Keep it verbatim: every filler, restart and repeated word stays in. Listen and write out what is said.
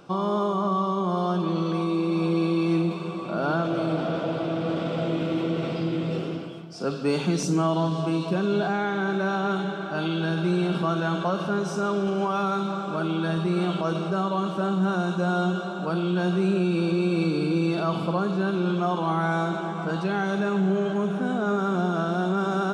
سبح اسم ربك الأعلى الذي خلق فسوى والذي قدر فهدى والذي أخرج المرعى فجعله غثاء